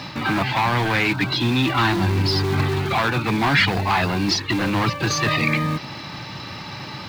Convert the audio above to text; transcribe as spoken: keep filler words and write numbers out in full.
from the faraway Bikini Islands, part of the Marshall Islands in the North Pacific.